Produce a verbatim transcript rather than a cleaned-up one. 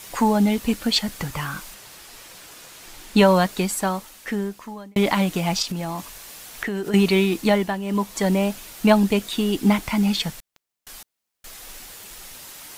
구원을 베푸셨도다. 여호와께서 그 구원을 알게 하시며 그 의를 열방의 목전에 명백히 나타내셨다.